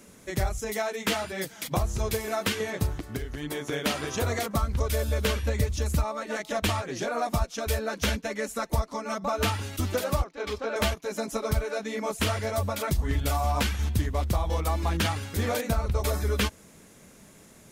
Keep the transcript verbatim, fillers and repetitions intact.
Casse caricate, basso terapie, de fine serate. C'era che al banco delle torte che ci stava gli acchiappare. C'era la faccia della gente che sta qua con a ballare. Tutte le volte, tutte le volte senza dovere da dimostrare che roba tranquilla. Tipo a tavola a mangiare, arriva in ritardo quasi lo